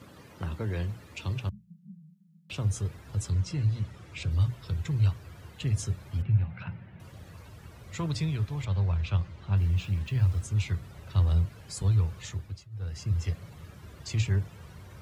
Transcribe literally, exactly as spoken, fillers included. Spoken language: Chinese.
哪个人常常？上次他曾建议什么很重要，这次一定要看。说不清有多少的晚上，哈林是以这样的姿势看完所有数不清的信件。其实